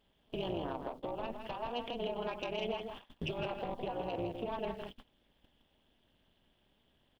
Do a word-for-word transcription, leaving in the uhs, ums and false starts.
y en nada. Todas, cada vez que llega una querella, yo la copio a los gerenciales